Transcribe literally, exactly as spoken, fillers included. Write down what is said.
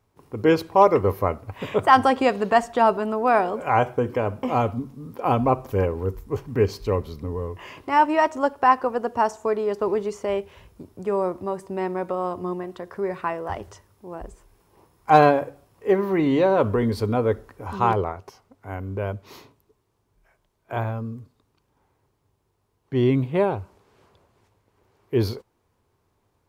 The best part of the fun. Sounds like you have the best job in the world. I think I'm, I'm, I'm up there with the best jobs in the world. Now, if you had to look back over the past forty years, what would you say your most memorable moment or career highlight was? Uh, every year brings another mm-hmm. highlight. And uh, um, being here is